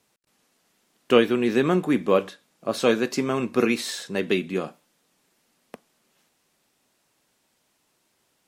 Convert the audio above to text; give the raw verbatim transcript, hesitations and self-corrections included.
Doeddwn i ddim yn gwybod os oeddet ti mewn brys neu beidio.